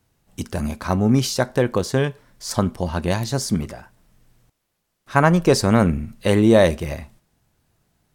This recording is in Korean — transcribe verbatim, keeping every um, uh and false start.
이 땅에 가뭄이 시작될 것을 선포하게 하셨습니다. 하나님께서는 엘리야에게